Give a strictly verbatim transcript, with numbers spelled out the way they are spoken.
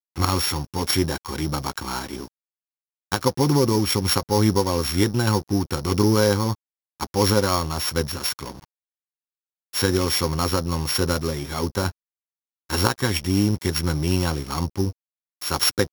Mal som pocit ako ryba v akváriu. Ako pod vodou som sa pohyboval z jedného kúta do druhého a pozeral na svet za sklom. Sedel som na zadnom sedadle ich auta a za každým, keď sme míňali lampu, sa v